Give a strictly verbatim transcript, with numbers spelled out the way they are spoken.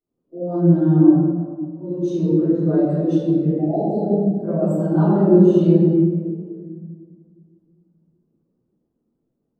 Он, а, получил противоотечные препараты, кровоостанавливающие.